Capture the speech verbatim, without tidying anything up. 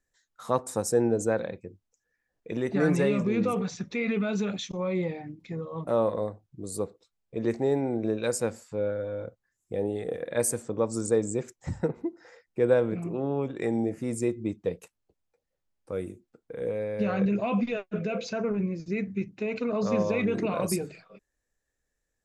خطفة سنة زرقاء كده. الاتنين يعني زي هي بيضة ال... بس بتقلب أزرق شوية يعني كده، اه. اه اه بالظبط. الاتنين للأسف آه يعني آسف في اللفظ زي الزفت. كده آه. بتقول إن في زيت بيتاكل. طيب اه. يعني الأبيض ده بسبب إن الزيت بيتاكل، قصدي إزاي آه بيطلع أبيض للأسف. يعني.